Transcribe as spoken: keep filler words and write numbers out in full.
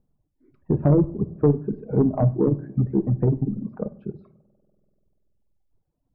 His home was filled with his own artworks, including paintings and sculptures.